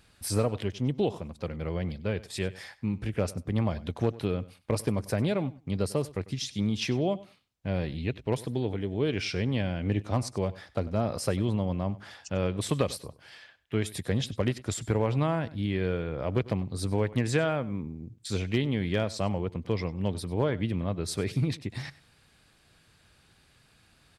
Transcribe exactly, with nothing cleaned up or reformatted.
заработали очень неплохо на Второй мировой войне, да, это все прекрасно понимают. Так вот, простым акционерам не досталось практически ничего, и это просто было волевое решение американского, тогда союзного нам государства. То есть, конечно, политика суперважна, и об этом забывать нельзя. К сожалению, я сам об этом тоже много забываю. Видимо, надо свои книжки